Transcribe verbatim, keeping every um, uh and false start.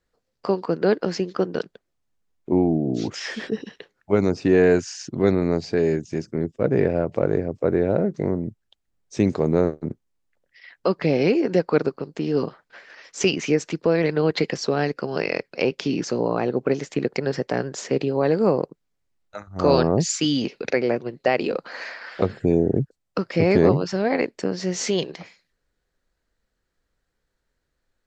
¿Con condón o sin condón? Uf. Bueno, si es, bueno, no sé, si es con mi pareja, pareja, pareja, con, sin condón. Ok, de acuerdo contigo. Sí, si es tipo de noche casual, como de X o algo por el estilo que no sea tan serio o algo, con Ajá, sí, reglamentario. ok, Ok, ok. vamos a ver, entonces sí.